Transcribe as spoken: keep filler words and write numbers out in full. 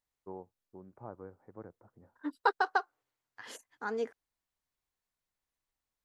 또 논파 해버- 해버렸다 그냥. 아니